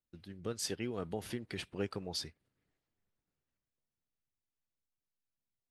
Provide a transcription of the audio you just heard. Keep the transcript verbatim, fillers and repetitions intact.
d'une bonne série ou un bon film que je pourrais commencer.